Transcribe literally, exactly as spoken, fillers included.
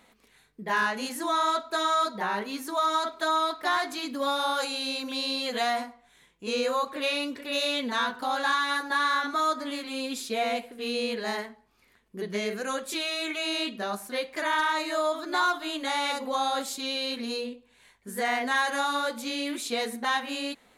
Dali złoto, dali złoto, kadzidło i mirę. I uklękli na kolana, modlili się chwilę. Gdy wrócili do swych krajów, nowinę głosili, że narodził się Zbawiciel.